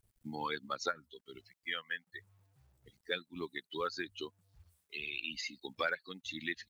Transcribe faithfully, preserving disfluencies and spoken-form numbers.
es más alto, pero efectivamente el cálculo que tú has hecho, eh, y si comparas con Chile,